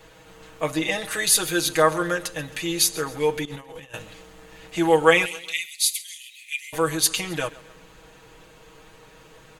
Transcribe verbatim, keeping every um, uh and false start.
Of the increase of his government and peace there will be no end. He will reign on David's throne and over his kingdom,